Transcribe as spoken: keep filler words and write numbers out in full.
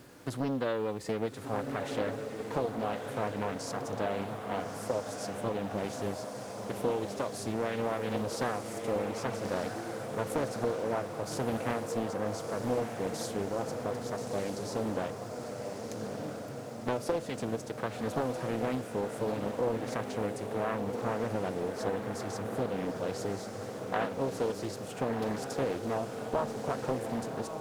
This window, obviously, a ridge of high pressure, cold night, Friday night, Saturday, uh, frosts and flooding places, before we start to see rain arriving in the south during Saturday. Well, first of all, it will arrive across southern counties and then spread northwards through the latter part of Saturday into Sunday. Now, associated with this depression is one with heavy rainfall falling on already saturated ground with high river levels, so we can see some flooding in places. And also we'll see some strong winds too. Now, whilst we're quite confident at this